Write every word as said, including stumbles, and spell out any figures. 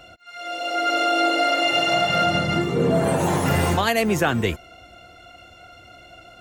My name is Andy.